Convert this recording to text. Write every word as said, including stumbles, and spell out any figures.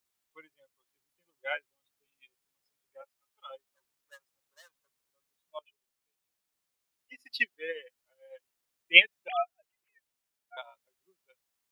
Por exemplo, existem lugares onde tem estimação de gases naturais. Alguns gases naturais podem ser dados no E se tiver é, dentro da, da, da gruta,